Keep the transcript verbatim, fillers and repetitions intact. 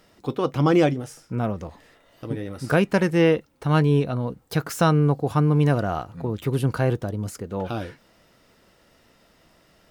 ことはたまにあります。なるほど。たまにあります。ガイタレでたまにあの客さんのこう反応見ながらこう曲順変えるとありますけど、うんはい、